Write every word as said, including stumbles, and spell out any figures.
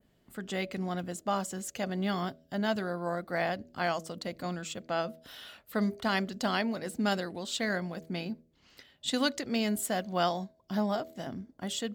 For Jake and one of his bosses, Kevin Yount, another Aurora grad I also take ownership of, from time to time when his mother will share him with me. She looked at me and said, well, I love them. I should